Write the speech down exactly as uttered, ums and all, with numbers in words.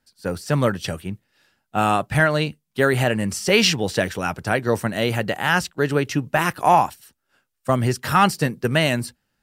so similar to choking. Uh, apparently, Gary had an insatiable sexual appetite. Girlfriend A had to ask Ridgway to back off from his constant demands